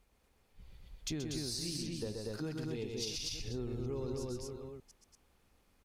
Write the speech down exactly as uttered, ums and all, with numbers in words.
To see the good witch who rules